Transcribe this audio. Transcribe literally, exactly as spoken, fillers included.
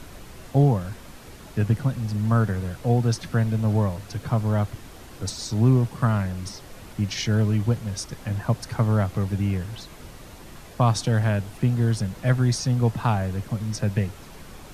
Or did the Clintons murder their oldest friend in the world to cover up the slew of crimes he'd surely witnessed and helped cover up over the years? Foster had fingers in every single pie the Clintons had baked,